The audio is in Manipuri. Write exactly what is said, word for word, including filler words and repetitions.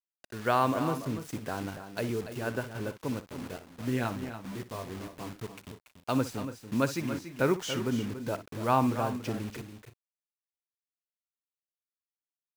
ꯔꯥꯝ ꯑꯃꯁꯨꯡ ꯁꯤꯇꯥꯅ ꯑꯌꯣꯙ꯭ꯌꯥꯗ ꯍꯜꯂꯛꯄ ꯃꯇꯝꯗ ꯃꯤꯌꯥꯝꯅ ꯗꯤꯄꯥꯋꯂꯤ ꯄꯥꯡꯊꯣꯛꯈꯤ ꯑꯃꯁꯨꯡ ꯃꯁꯤꯒꯤ ꯇꯔꯨꯛ ꯁꯨꯕ ꯅꯨꯃꯤꯠꯇ ꯔꯥꯝ ꯔꯥꯖ꯭ꯌ ꯂꯤꯡꯈꯠꯈꯤ꯫